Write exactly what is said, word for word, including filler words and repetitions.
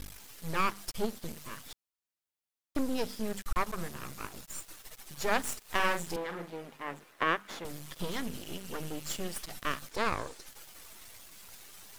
not taking action. It can be a huge problem in our lives. Just as damaging as action can be when we choose to act out,